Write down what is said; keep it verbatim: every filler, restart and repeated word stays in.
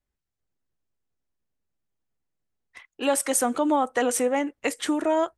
Los que son como, te lo sirven, es churro